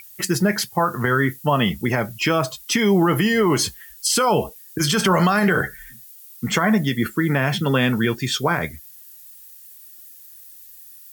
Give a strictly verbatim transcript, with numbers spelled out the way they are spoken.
this next part very funny. We have just two reviews. So this is just a reminder. I'm trying to give you free National Land Realty swag.